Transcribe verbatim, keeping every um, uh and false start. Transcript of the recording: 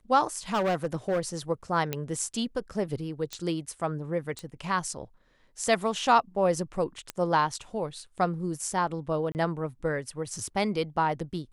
Whilst, however, the horses were climbing the steep acclivity which leads from the river to the castle, several shop boys approached the last horse, from whose saddle bow a number of birds were suspended by the beak.